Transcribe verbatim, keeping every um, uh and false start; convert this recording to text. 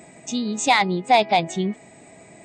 记一下你在感情